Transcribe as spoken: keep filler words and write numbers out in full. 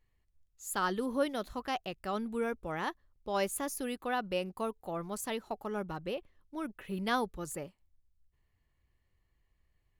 চালু হৈ নথকা একাউণ্টবোৰৰ পৰা পইচা চুৰি কৰা বেংকৰ কৰ্মচাৰীসকলৰ বাবে মোৰ ঘৃণা উপজে।